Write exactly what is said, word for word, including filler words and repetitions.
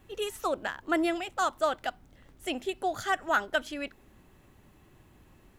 ที่สุดอะมันยังไม่ตอบโจทย์กับสิ่งที่กูคาดหวังกับชีวิต